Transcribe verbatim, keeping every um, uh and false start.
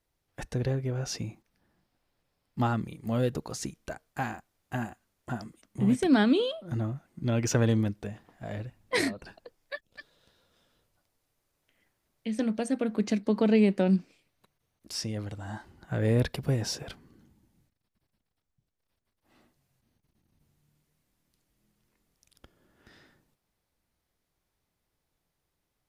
Esto creo que va así. Mami, mueve tu cosita. Ah, ah, mami. ¿Dice tu... mami? No, no, que se me lo inventé. A ver, la otra. Eso nos pasa por escuchar poco reggaetón. Sí, es verdad. A ver, ¿qué puede ser?